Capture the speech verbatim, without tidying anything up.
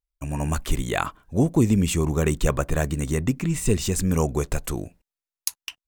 Mũno makĩria, gũkũ ithimi cia ũrugarĩ ikiambatĩra nginyagia degree Celsius mĩrongo ĩtatũ.